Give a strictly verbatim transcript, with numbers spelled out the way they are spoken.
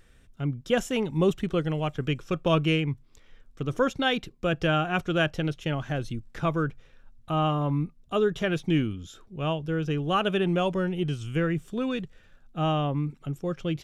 I'm guessing most people are going to watch a big football game for the first night, but uh, after that, Tennis Channel has you covered. Um, other tennis news. Well, there is a lot of it in Melbourne. It is very fluid. Um, unfortunately,